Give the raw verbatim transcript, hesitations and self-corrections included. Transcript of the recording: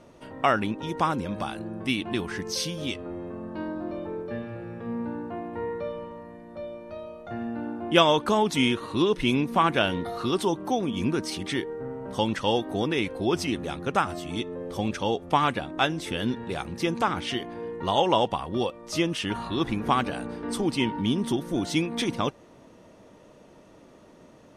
二零一八年版第六十七页。要高举和平发展、合作共赢的旗帜，统筹国内国际两个大局，统筹发展安全两件大事，牢牢把握坚持和平发展、促进民族复兴这条